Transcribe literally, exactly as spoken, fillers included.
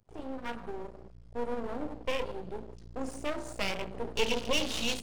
tem uma dor por um longo período, o seu cérebro, ele registra